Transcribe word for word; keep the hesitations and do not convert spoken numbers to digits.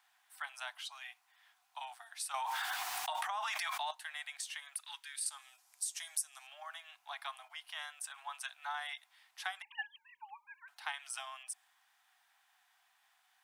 friends actually over. So I'll probably do alternating streams. I'll do some streams in the morning, like on the weekends, and ones at night, trying to get time zones.